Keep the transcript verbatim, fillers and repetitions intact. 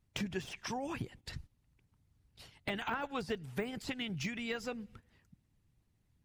to destroy it. And I was advancing in Judaism